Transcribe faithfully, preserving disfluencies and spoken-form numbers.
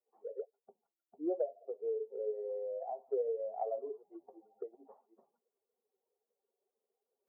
Io penso che eh, anche alla luce dei, dei